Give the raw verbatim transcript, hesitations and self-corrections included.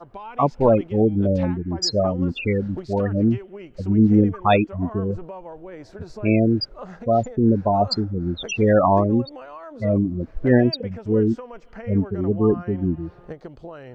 upright old man that he saw in the chair before him, of medium height and girth, his hands clasping the bosses of his chair arms, and an appearance of great and deliberate dignity.